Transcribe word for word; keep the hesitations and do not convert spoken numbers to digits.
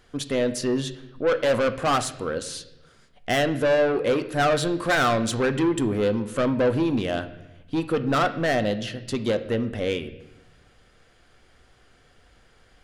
circumstances were ever prosperous, and though eight thousand crowns were due to him from Bohemia, he could not manage to get them paid.